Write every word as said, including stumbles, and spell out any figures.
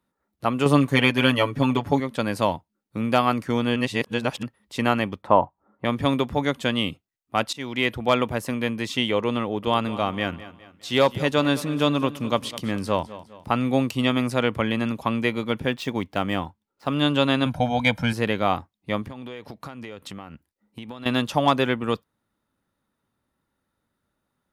남조선 괴뢰들은 연평도 포격전에서 응당한 교훈을 내시 지난해부터 연평도 포격전이 마치 우리의 도발로 발생된 듯이 여론을 오도하는가 하면 지역 패전을 승전으로 둔갑시키면서 반공 기념행사를 벌리는 광대극을 펼치고 있다며 삼 년 전에는 보복의 불세례가 연평도에 국한되었지만 이번에는 청와대를 비롯